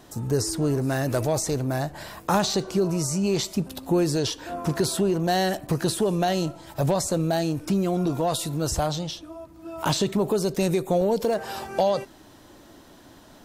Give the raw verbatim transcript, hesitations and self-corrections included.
da sua irmã, da vossa irmã, acha que ele dizia este tipo de coisas porque a sua irmã, porque a sua mãe, a vossa mãe, tinha um negócio de massagens? Acha que uma coisa tem a ver com outra? Ou